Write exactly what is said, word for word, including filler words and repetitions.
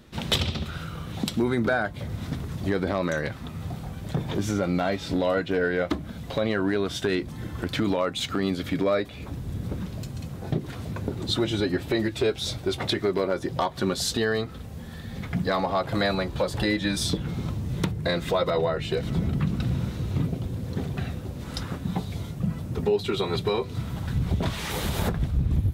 Moving back, you have the helm area. This is a nice large area, plenty of real estate for two large screens if you'd like. Switches at your fingertips. This particular boat has the Optimus steering, Yamaha Command Link Plus gauges, and fly-by-wire shift. The bolsters on this boat